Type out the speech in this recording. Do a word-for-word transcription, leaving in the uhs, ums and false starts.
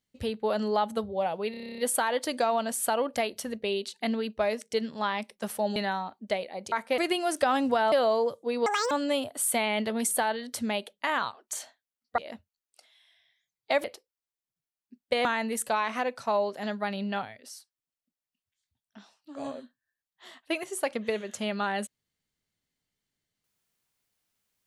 people and love the water. We decided to go on a subtle date to the beach, and we both didn't like the formal dinner date idea. Everything was going well until we were on the sand and we started to make out. Every bear in mind, this guy had a cold and a runny nose. Oh God. I think this is like a bit of a T M I.